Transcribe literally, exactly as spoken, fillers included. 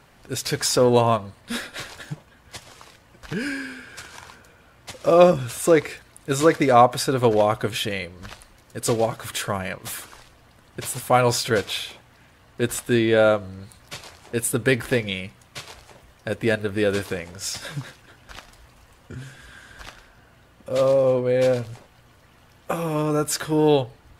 This took so long. Oh, it's like it's like the opposite of a walk of shame. It's a walk of triumph. It's the final stretch. It's the um, it's the big thingy at the end of the other things. Oh man. Oh, that's cool.